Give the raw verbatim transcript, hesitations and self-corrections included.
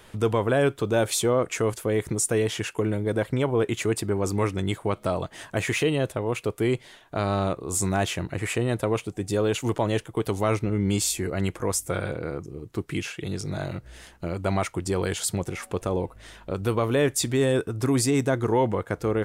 добавляют туда все, чего в твоих настоящих школьных годах не было и чего тебе, возможно, не хватало. Ощущение того, что ты э, значим, ощущение того, что ты делаешь, выполняешь какую-то важную миссию, а не просто э, тупишь, я не знаю, э, домашку делаешь, смотришь в потолок. Добавляют тебе друзей до гроба, которых